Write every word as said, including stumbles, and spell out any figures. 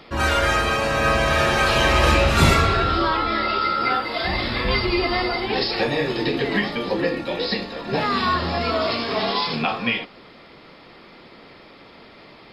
Le scanner détecte plus de problèmes dans le secteur. Marnet.